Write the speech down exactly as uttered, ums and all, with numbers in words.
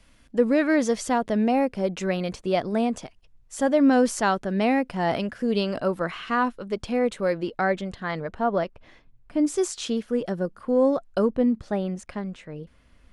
The rivers of South America drain into the Atlantic. Southernmost South America, including over half of the territory of the Argentine Republic, consists chiefly of a cool, open plains country.